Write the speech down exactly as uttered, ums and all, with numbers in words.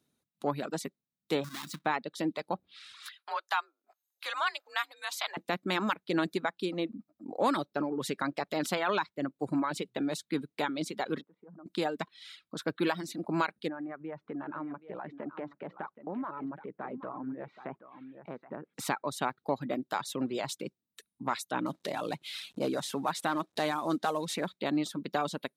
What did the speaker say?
pohjalta se tehdään se päätöksenteko. Mutta kyllä mä oon niin kuin nähnyt myös sen, että meidän markkinointiväki niin on ottanut lusikan käteensä ja on lähtenyt puhumaan sitten myös kyvykkäämmin sitä yritysjohdon kieltä, koska kyllähän se niin markkinoinnin ja viestinnän ammattilaisten keskeistä oma ammattitaitoa on myös se, että sä osaat kohdentaa sun viestit vastaanottajalle. Ja jos sun vastaanottaja on talousjohtaja, niin sun pitää osata